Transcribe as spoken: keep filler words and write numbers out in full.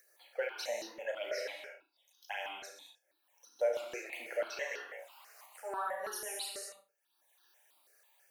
creating innovation, and those would be the key criteria. For listeners